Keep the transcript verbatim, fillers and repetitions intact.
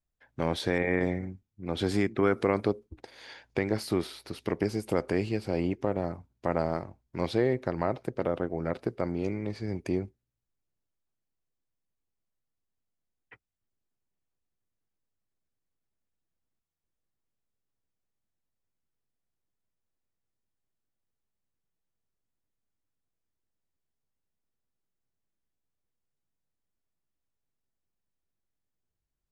No sé, no sé si tú de pronto tengas tus, tus propias estrategias ahí para, para, no sé, calmarte, para regularte también en ese sentido.